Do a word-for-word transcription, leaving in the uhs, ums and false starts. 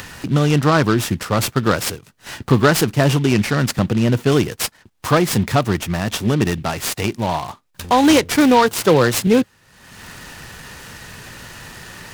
eight million drivers who trust Progressive. Progressive Casualty Insurance Company and Affiliates. Price and coverage match limited by state law. Only at True North stores. New